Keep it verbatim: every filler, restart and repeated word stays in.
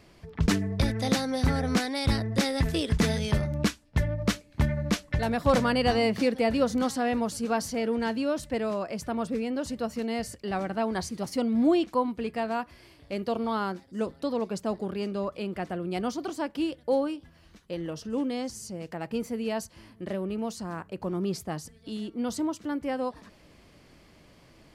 Esta es la mejor manera de decirte adiós. La mejor manera de decirte adiós, no sabemos si va a ser un adiós, pero estamos viviendo situaciones, la verdad, una situación muy complicada en torno a lo, todo lo que está ocurriendo en Cataluña. Nosotros aquí hoy, en los lunes, eh, cada quince días, reunimos a economistas y nos hemos planteado